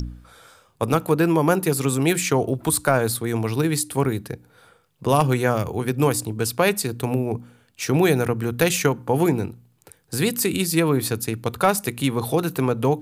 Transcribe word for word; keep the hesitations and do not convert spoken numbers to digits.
Однак в один момент я зрозумів, що упускаю свою можливість творити. Благо я у відносній безпеці, тому чому я не роблю те, що повинен? Звідси і з'явився цей подкаст, який виходитиме до